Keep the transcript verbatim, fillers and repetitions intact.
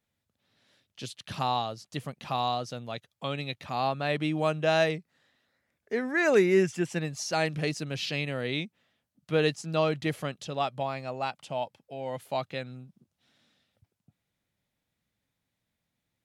just cars, different cars, and like owning a car maybe one day. It really is just an insane piece of machinery, but it's no different to like buying a laptop or a fucking